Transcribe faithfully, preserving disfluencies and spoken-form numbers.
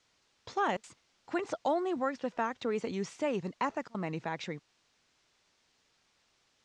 Plus, Quince only works with factories that use safe and ethical manufacturing.